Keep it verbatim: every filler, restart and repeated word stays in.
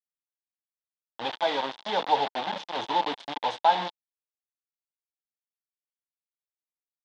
Нехай Росія благополучно зробить свій останній